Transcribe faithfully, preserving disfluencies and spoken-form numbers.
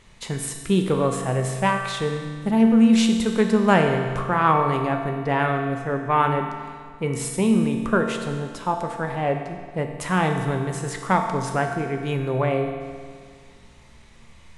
to unspeakable satisfaction that I believe she took a delight in prowling up and down with her bonnet insanely perched on the top of her head at times when Missus Krupp was likely to be in the way.